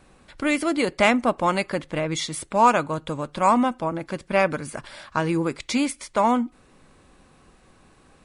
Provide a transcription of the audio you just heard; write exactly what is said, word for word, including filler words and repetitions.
Proizvodi od tempa ponekad previše spora, gotovo troma, ponekad prebrza, ali uvek čist ton